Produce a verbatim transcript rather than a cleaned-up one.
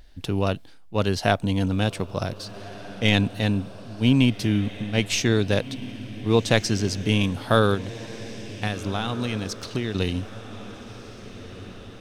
to what, what is happening in the Metroplex. And and we need to make sure that rural Texas is being heard as loudly and as clearly